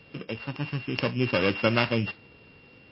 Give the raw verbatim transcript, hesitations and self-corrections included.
Ich habe nicht verletzt, danach